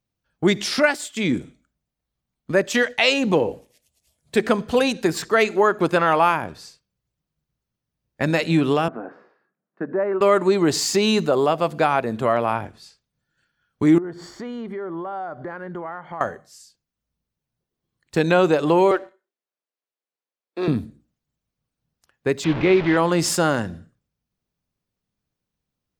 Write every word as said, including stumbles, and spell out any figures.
We trust you that you're able to complete this great work within our lives and that you love us. Today, Lord, we receive the love of God into our lives. We receive your love down into our hearts to know that, Lord, mm, that you gave your only Son